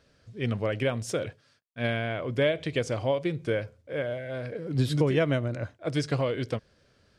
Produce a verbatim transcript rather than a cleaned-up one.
inom våra gränser. Eh, och där tycker jag så här, har vi inte... Eh, du skojar med mig nu? Att vi ska ha utan...